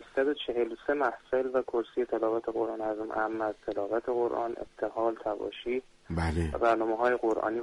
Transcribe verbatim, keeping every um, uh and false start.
صد و چهل و سه محفل و کرسی تلاوت قرآن عظیم عام از تلاوت قرآن، ابتهال، تواشیح، بله، و برنامه‌های قرآنی